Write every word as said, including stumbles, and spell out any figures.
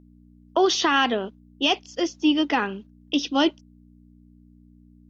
Oh schade, jetzt ist sie gegangen. Ich wollte